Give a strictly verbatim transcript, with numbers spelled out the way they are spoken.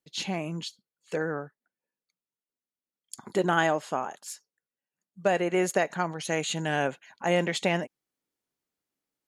to change their denial thoughts. But it is that conversation of, I understand that